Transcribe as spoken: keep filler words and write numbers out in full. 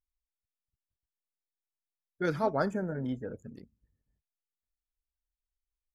对，他完全能理解的，肯定。